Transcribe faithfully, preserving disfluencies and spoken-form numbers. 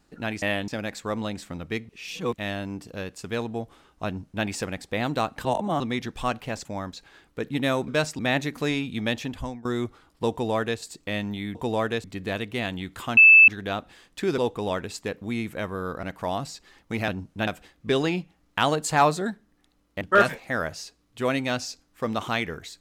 ninety-seven X rumblings from the big show, and uh, it's available on ninety-seven X bam dot com, on the major podcast forums. But, you know, best magically, you mentioned homebrew, local artists, and you local artists did that again. You conjured up two of the local artists that we've ever run across. We have, have Billy Alitzhauser and Perfect. Beth Harris joining us from the Hiders.